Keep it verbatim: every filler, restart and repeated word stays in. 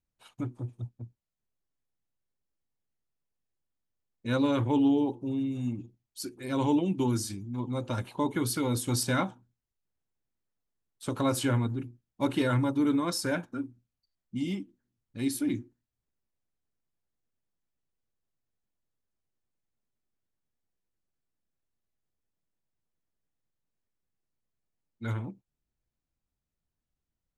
Ela rolou um. Ela rolou um doze no, no ataque. Qual que é o seu, a sua C A? Sua classe de armadura? Ok, a armadura não acerta. E é isso aí. Aham.